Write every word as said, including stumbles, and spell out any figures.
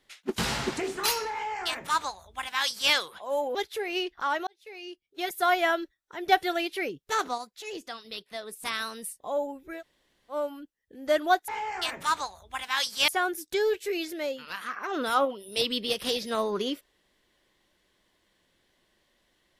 Yeah, Bubble, what about you? Oh, a tree. I'm a tree. Yes, I am. I'm definitely a tree. Bubble, trees don't make those sounds. Oh, really? Um, then what's... Yeah, Bubble, what about you? Sounds do trees make? I don't know. Maybe the occasional leaf?